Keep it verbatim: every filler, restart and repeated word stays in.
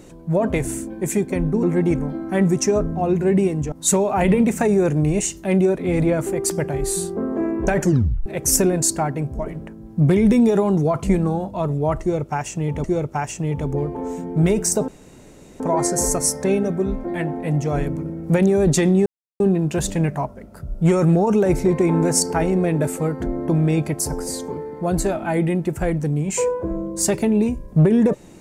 What if, if you can do already know and which you are already enjoying? So identify your niche and your area of expertise. That would be an excellent starting point. Building around what you know or what you are passionate about, you are passionate about makes the process sustainable and enjoyable. When you have a genuine interest in a topic, you are more likely to invest time and effort to make it successful. Once you have identified the niche, secondly, build a